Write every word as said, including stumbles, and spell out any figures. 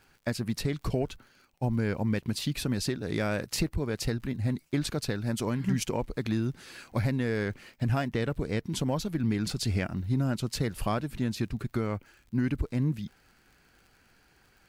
Altså, vi talte kort om, øh, om matematik, som jeg selv er. Jeg er tæt på at være talblind. Han elsker tal. Hans øjne lyste op af glæde. Og han, øh, han har en datter på atten, som også vil melde sig til hæren. Hende har han så talt fra det, fordi han siger, at du kan gøre nytte på anden vis.